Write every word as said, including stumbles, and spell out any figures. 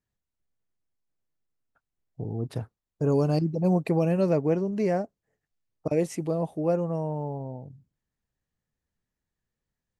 Pucha. Pero bueno, ahí tenemos que ponernos de acuerdo un día para ver si podemos jugar uno.